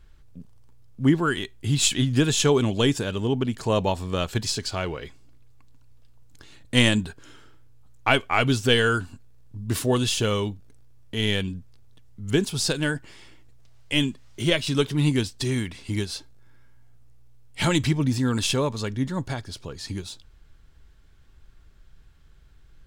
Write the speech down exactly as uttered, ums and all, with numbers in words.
we were, he he did a show in Olathe at a little bitty club off of uh, fifty-six Highway. And I I was there before the show, and Vince was sitting there, and he actually looked at me and he goes, dude, he goes, how many people do you think are going to show up? I was like, dude, you're going to pack this place. He goes,